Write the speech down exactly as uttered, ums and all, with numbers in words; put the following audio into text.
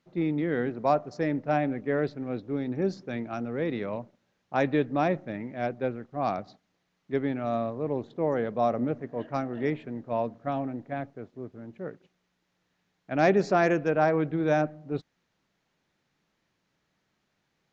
fifteen years, about the same time that Garrison was doing his thing on the radio, I did my thing at Desert Cross, giving a little story about a mythical congregation called Crown and Cactus Lutheran Church. And I decided that I would do that this